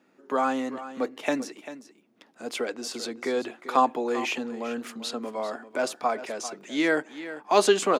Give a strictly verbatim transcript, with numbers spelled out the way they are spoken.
Brian McKenzie. That's right. This is a good compilation learned from some of our best podcasts of the year. Also, just want